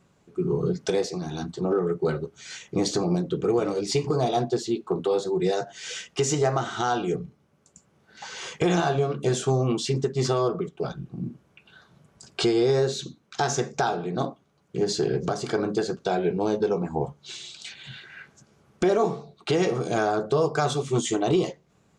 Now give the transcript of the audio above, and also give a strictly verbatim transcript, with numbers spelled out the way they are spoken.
el tres en adelante, no lo recuerdo en este momento, pero bueno, el cinco en adelante sí, con toda seguridad, que se llama Halion. El Halion es un sintetizador virtual que es aceptable, ¿no? Es eh, básicamente aceptable, no es de lo mejor, pero que a todo caso funcionaría.